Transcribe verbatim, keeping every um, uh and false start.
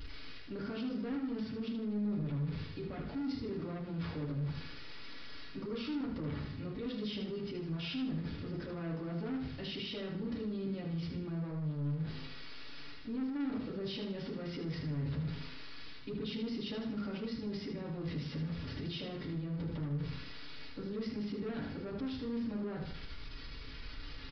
Нахожу здание с нужным мне номером и паркуюсь перед главным входом. Глушу мотор, но прежде чем выйти из машины, закрываю глаза, ощущая внутреннее необъяснимое волнение. Не знаю, зачем я согласилась на это. И почему сейчас нахожусь не у себя в офисе, встречая клиента там. Злюсь на себя за то, что не смогла